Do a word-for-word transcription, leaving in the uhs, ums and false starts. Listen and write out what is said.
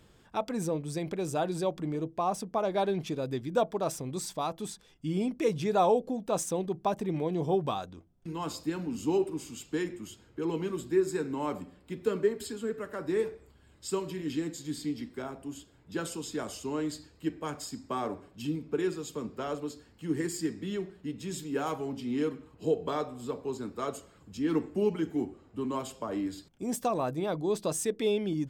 A prisão dos empresários é o primeiro passo para garantir a devida apuração dos fatos e impedir a ocultação do patrimônio roubado. Nós temos outros suspeitos, pelo menos dezenove, que também precisam ir para a cadeia. São dirigentes de sindicatos, de associações que participaram de empresas fantasmas que recebiam e desviavam o dinheiro roubado dos aposentados, o dinheiro público do nosso país. Instalada em agosto, a C P M I